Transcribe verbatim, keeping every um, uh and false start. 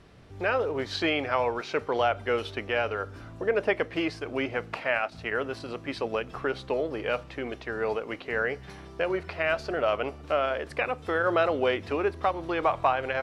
Now that we've seen how a reciprolap goes together, we're going to take a piece that we have cast here. This is a piece of lead crystal, the F two material that we carry, that we've cast in an oven. Uh, it's got a fair amount of weight to it. It's probably about five and a half